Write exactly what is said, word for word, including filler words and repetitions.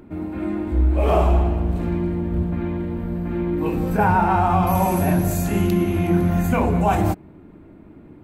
Look down and see Snow White.